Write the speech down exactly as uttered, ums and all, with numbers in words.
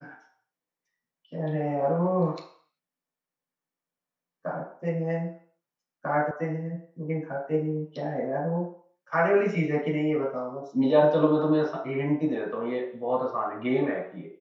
क्या है यार वो। काटते हैं, काटते हैं लेकिन खाते नहीं, क्या है यार वो। खाने वाली चीज है कि नहीं ये बताओ बस। यार चलो मैं तुम्हें हिंट ही दे देता हूँ, ये बहुत आसान है, गेम है कि ये